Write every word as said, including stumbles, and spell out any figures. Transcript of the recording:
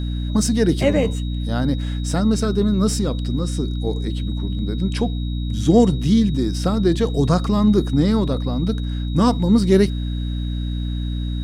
yapması gerekir. Evet. Onu. Yani sen mesela demin nasıl yaptın, nasıl o ekibi kurdun dedin. Çok zor değildi. Sadece odaklandık. Neye odaklandık? Ne yapmamız gerek?